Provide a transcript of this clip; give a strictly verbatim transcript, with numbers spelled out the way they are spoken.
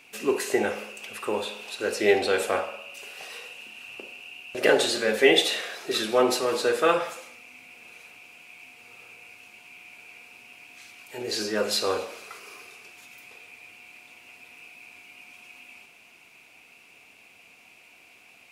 It looks thinner, of course, so that's the end so far. The gun's just about finished. This is one side so far, and this is the other side.